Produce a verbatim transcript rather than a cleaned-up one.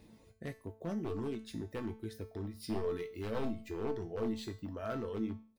Ecco, quando noi ci mettiamo in questa condizione e ogni giorno, ogni settimana, ogni